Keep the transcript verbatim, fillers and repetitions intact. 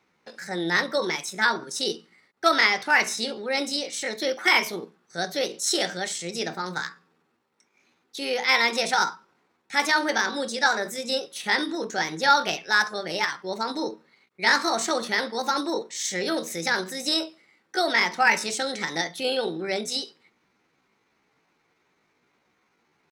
很难购买其他武器。购买土耳其无人机是最快速和最切合实际的方法。据艾兰介绍，他将会把募集到的资金全部转交给拉脱维亚国防部，然后授权国防部使用此项资金购买土耳其生产的军用无人机。